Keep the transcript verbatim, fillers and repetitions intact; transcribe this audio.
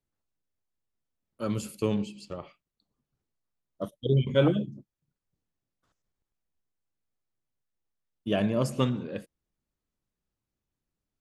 أنا ما شفتهمش بصراحة. أفكارهم حلوة. يعني أصلا